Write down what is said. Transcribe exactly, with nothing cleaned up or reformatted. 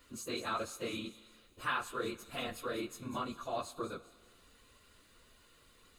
state, out of state, pass rates, pants rates, money costs for the